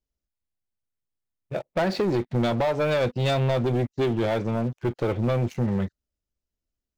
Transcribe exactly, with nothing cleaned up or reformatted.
Ya ben şey diyecektim ya bazen evet iyi anlarda biriktirebiliyor her zaman kötü tarafından düşünmemek.